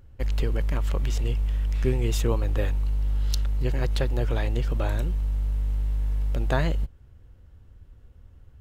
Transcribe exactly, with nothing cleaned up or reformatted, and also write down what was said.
active backup for business គឺងាយស្រួលមែនតើយើងអាចចុចនៅកន្លែងនេះក៏បានប៉ុន្តែ